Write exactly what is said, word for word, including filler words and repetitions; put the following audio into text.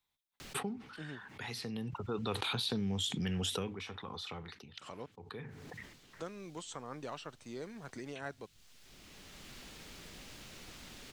بحيث ان انت تقدر تحسن من مستواك بشكل اسرع بكتير. خلاص اوكي ده بص انا عندي عشر ايام هتلاقيني قاعد